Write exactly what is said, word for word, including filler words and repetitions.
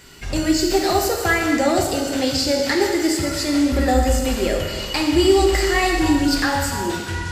in which you can also find those information under the description below this video, and we will kindly reach out to you.